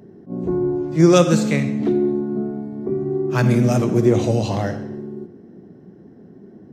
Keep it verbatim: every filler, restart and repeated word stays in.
Do you love this game? I mean, love it with your whole heart.